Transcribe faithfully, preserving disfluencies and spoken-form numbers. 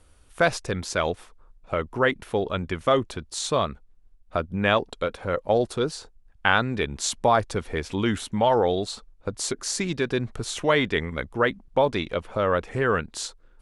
Fest himself, her grateful and devoted son, had knelt at her altars, and, in spite of his loose morals, had succeeded in persuading the great body of her adherents